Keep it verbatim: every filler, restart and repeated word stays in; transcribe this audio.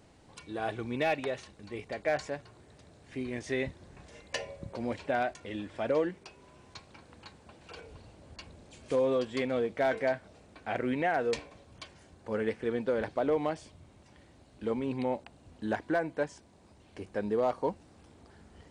las luminarias de esta casa. Fíjense cómo está el farol, todo lleno de caca, arruinado por el excremento de las palomas. Lo mismo las plantas que están debajo,